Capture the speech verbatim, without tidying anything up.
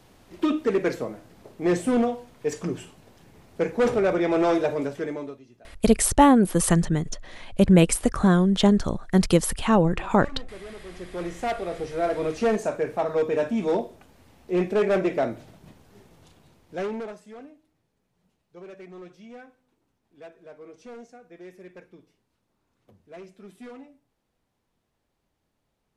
Tutte le persone, nessuno escluso. Per questo lavoriamo noi, la Fondazione Mondo Digitale. It expands the sentiment. It makes the clown gentle and gives the coward heart. Abbiamo concettualizzato la società della conoscenza per farlo operativo in tre grandi campi. La innovazione, dove la tecnologia, la, la conoscenza deve essere per tutti. La istruzione,